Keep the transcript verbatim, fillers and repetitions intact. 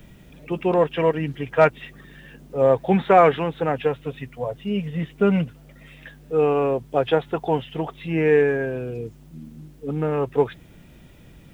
tuturor celor implicați cum s-a ajuns în această situație, existând această construcție în proximitate